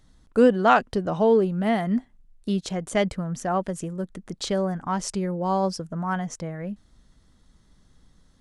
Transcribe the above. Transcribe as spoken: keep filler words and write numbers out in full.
"Good luck to the holy men," each had said to himself as he looked at the chill and austere walls of the monastery.